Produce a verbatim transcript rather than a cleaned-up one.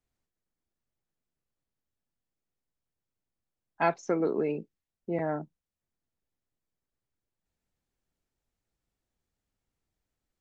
Absolutely. Yeah.